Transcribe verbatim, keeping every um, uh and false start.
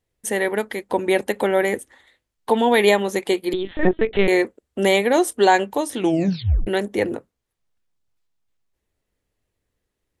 cerebro que convierte colores, ¿cómo veríamos? ¿De que grises? ¿De que negros, blancos, luz? No entiendo.